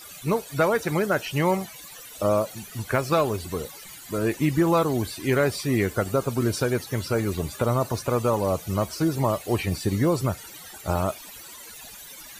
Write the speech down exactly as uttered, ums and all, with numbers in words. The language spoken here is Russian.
Ну, давайте мы начнем, э, казалось бы, и Беларусь, и Россия когда-то были Советским Союзом. Страна пострадала от нацизма очень серьезно.